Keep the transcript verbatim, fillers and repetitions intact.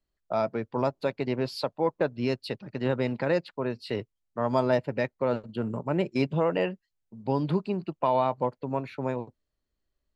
প্রহ্লাদ চাকে যেভাবে সাপোর্টটা দিয়েছে, তাকে যেভাবে এনকারেজ করেছে নর্মাল লাইফে ব্যাক করার জন্য, মানে এই ধরনের বন্ধু কিন্তু পাওয়া বর্তমান সময়ে